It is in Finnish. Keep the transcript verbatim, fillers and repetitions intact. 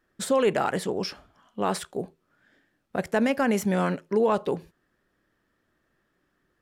solidaarisuuslasku. Vaikka tämä mekanismi on luotu